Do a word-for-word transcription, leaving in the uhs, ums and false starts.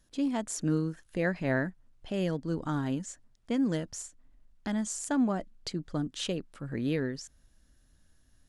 She had smooth, fair hair, pale blue eyes, thin lips, and a somewhat too plump shape for her years.